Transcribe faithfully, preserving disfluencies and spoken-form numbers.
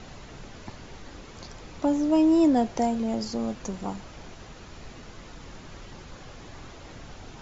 позвони наталья зотова